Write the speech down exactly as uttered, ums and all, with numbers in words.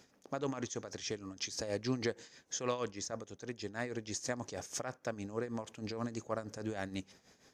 Ma Don Maurizio Patriciello non ci stai, aggiunge: solo oggi, sabato tre gennaio, registriamo che a Fratta Minore è morto un giovane di quarantadue anni.